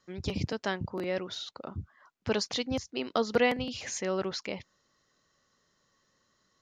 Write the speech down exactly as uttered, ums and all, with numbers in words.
Cílem těchto tanků je Rusko prostřednictvím ozbrojených sil Ruské federace.